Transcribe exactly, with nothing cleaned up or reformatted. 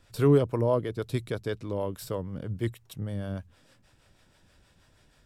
tror jag på laget. Jag tycker att det är ett lag som är byggt med